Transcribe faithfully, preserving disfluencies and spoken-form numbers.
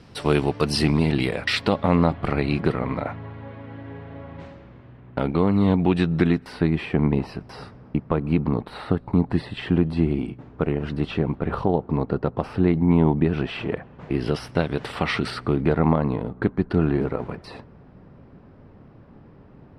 своего подземелья, что она проиграна. Агония будет длиться еще месяц, и погибнут сотни тысяч людей, прежде чем прихлопнут это последнее убежище и заставят фашистскую Германию капитулировать.